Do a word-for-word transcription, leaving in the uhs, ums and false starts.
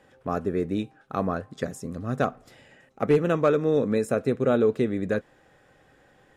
මාධ්‍යවේදී අමල් ජයසිංහ මහතා. අපි එහෙමනම් බලමු මේ සතිය පුරා ලෝකයේ විවිධ